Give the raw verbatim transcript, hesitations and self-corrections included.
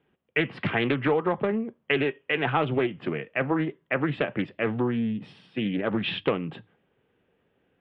it's kind of jaw-dropping, and it and it has weight to it. Every every set piece, every scene, every stunt